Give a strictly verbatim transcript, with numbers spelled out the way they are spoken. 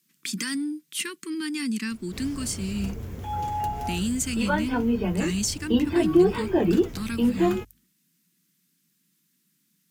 비단 취업뿐만이 아니라 모든 것이 내 인생에는 나의 시간표가 있는 것 같더라고요.